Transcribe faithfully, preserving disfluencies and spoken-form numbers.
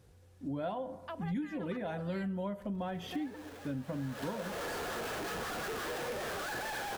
Well, usually I learn more from my sheep than from books.